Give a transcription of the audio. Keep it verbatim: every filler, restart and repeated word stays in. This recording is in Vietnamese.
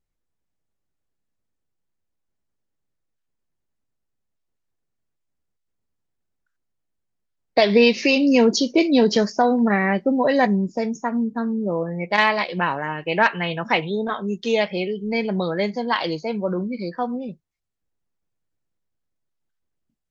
Tại vì phim nhiều chi tiết, nhiều chiều sâu, mà cứ mỗi lần xem xong xong rồi người ta lại bảo là cái đoạn này nó phải như nọ như kia, thế nên là mở lên xem lại để xem có đúng như thế không ấy.